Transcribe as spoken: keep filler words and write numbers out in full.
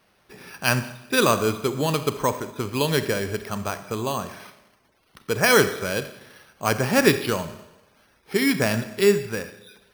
and still others that one of the prophets of long ago had come back to life. But Herod said, I beheaded John. Who then is this